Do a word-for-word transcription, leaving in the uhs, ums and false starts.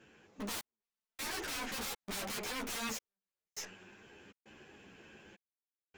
Very confident about taking place.